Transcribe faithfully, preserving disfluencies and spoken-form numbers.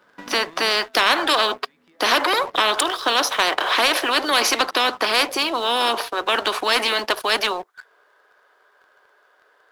تعنده او تهاجمه على طول خلاص هيقفل ودنه وهيسيبك تقعد تهاتي وهو برضه في وادي وانت في وادي و...